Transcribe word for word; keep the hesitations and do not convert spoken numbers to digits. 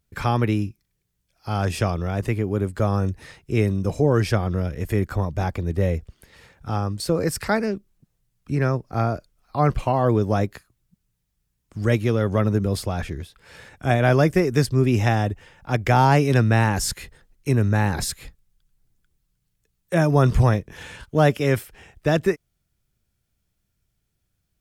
comedy uh, genre. I think it would have gone in the horror genre if it had come out back in the day. Um, so it's kind of, you know, uh, on par with like regular run-of-the-mill slashers. And I like that this movie had a guy in a mask in a mask at one point. Like if that... Th-